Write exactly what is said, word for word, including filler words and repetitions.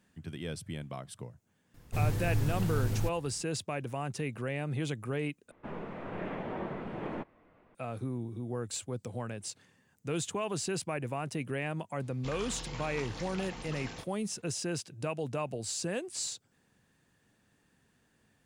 to the E S P N box score. Uh, that number, twelve assists by Devontae Graham. Here's a great uh, who who works with the Hornets. Those twelve assists by Devontae Graham are the most by a Hornet in a points assist double-double since